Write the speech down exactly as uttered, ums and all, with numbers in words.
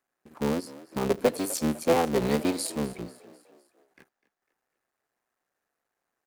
pose dans le petit cimetière de Neuville-sous-Vie.